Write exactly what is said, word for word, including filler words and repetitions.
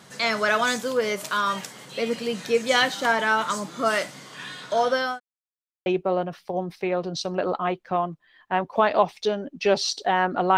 And what I want to do is um basically give y'all a shout out. I'm gonna put all the label and a form field and some little icon. Um, quite often just um, a